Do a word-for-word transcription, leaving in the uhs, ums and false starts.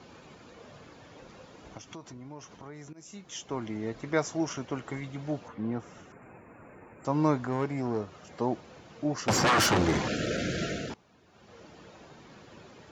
А что, ты не можешь произносить, что ли? Я тебя слушаю только в виде букв. Мне со мной говорила, что уши слышали.